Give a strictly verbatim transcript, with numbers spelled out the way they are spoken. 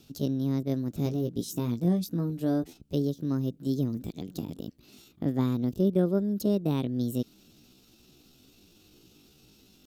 که نیاز به مطالعه بیشتر داشت ما اون رو به یک ماه دیگه منتقل کردیم. و نکته دوم این که در میز